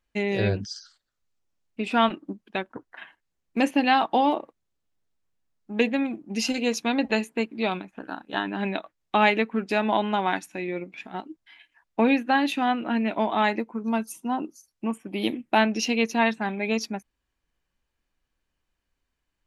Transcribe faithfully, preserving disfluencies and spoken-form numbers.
Ee, Evet. Şu an bir dakika. Mesela o benim dişe geçmemi destekliyor mesela. Yani hani aile kuracağımı onunla varsayıyorum şu an. O yüzden şu an hani o aile kurma açısından nasıl diyeyim? Ben dişe geçersem de geçmesem